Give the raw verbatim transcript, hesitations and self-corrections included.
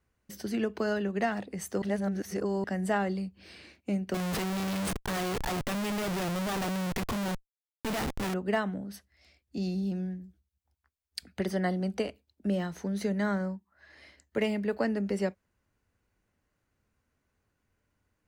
esto sí lo puedo lograr, esto es demasiado cansable. Entonces ahí, ahí también le ayudamos a la mente como, mira, lo logramos. Y personalmente me ha funcionado. Por ejemplo, cuando empecé a